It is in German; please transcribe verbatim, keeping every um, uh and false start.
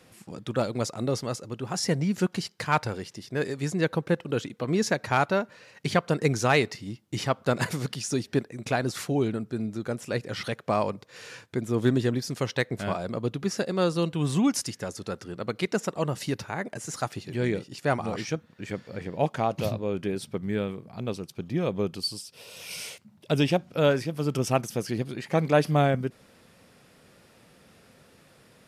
du da irgendwas anderes machst, aber du hast ja nie wirklich Kater richtig, ne? Wir sind ja komplett unterschiedlich. Bei mir ist ja Kater, ich habe dann Anxiety, ich habe dann einfach wirklich so, ich bin ein kleines Fohlen und bin so ganz leicht erschreckbar und bin so, will mich am liebsten verstecken ja. vor allem, aber du bist ja immer so und du suhlst dich da so da drin, aber geht das dann auch nach vier Tagen? Es ist raffig irgendwie ja, ja. nicht, ich wäre am Arsch. Ja, ich habe ich hab, ich hab auch Kater, aber der ist bei mir anders als bei dir, aber das ist, also ich habe äh, ich hab was Interessantes festgestellt, ich, hab, ich kann gleich mal mit